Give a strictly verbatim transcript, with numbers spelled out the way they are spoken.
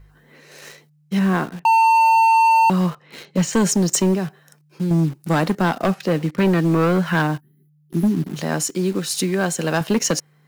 Ja. Og jeg sidder sådan og tænker, hmm, hvor er det bare ofte, at vi på en eller anden måde har ladet os ego styre os, eller i hvert fald ikke så